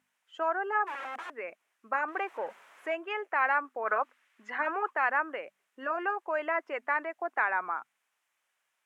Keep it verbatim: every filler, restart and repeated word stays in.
ᱥᱚᱨᱚᱞᱟ ᱢᱚᱱᱫᱤᱨ ᱨᱮ ᱵᱟᱢᱲᱮ ᱠᱚ ᱥᱮᱸᱜᱮᱞ ᱛᱟᱲᱟᱢ ᱯᱚᱨᱚᱵᱽ ᱡᱷᱟᱹᱢᱩ ᱛᱟᱲᱟᱢ ᱨᱮ ᱞᱚᱞᱚ ᱠᱚᱭᱞᱟ ᱪᱮᱛᱟᱱ ᱨᱮᱠᱚ ᱛᱟᱲᱟᱢᱟ।